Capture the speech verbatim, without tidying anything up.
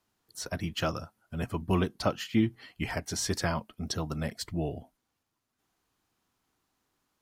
at each other, and if a bullet touched you, you had to sit out until the next war.